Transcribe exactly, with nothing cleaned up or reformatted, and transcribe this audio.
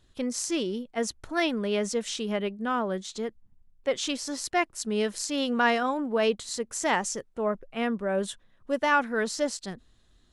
can see, as plainly as if she had acknowledged it, that she suspects me of seeing my own way to success at Thorpe Ambrose without her assistance.